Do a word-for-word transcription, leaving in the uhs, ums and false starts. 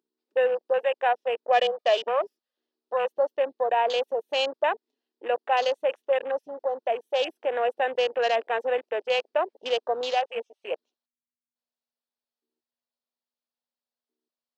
productos de café cuarenta y dos, puestos temporales sesenta, locales externos cincuenta y seis que no están dentro del alcance del proyecto y de comidas diecisiete.